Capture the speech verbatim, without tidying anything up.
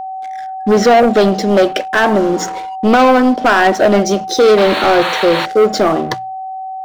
resolving to make amends, Merlin plans on educating Arthur full-time.